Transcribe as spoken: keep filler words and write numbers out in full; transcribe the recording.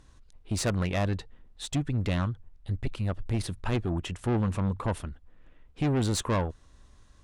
he suddenly added, stooping down and picking up a piece of paper which had fallen from the coffin. "Here is a scroll.